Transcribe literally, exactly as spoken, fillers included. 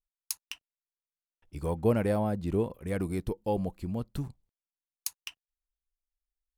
Igongona rĩa Wanjirũ rĩarugĩtwo o mũkimo tu.